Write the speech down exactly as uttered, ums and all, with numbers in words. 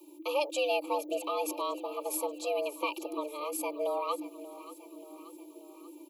I hope Julia Crosby's ice bath will have a subduing effect upon her, said Nora.